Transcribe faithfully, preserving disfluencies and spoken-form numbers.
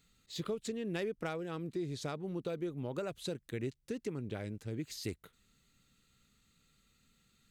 سکھو ژھٕنہِ نوِ پراونہٕ آمٕتہِ حسابہٕ مُطٲبق مو٘غل افسر کٔڈِتھ تہٕ تِمن جاین تھٲوِکھ سِکھ ۔